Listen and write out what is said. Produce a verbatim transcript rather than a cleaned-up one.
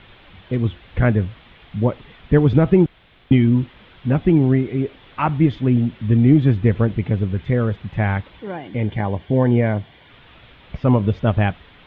It was kind of what, there was nothing new, nothing re, obviously the news is different because of the terrorist attack right. in California. Some of the stuff happened.